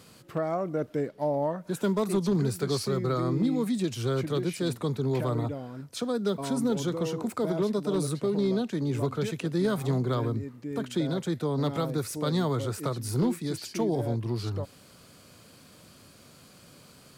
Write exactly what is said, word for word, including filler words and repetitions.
Jestem bardzo dumny z tego srebra. Miło widzieć, że tradycja jest kontynuowana. Trzeba jednak przyznać, że koszykówka wygląda teraz zupełnie inaczej niż w okresie, kiedy ja w nią grałem. Tak czy inaczej, to naprawdę wspaniałe, że Start znów jest czołową drużyną.